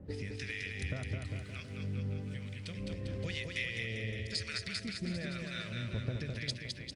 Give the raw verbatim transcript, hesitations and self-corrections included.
Accidente de tráfico. No, no, no, no. Oye, eh, esta semana Christie tiene una importante entrevista.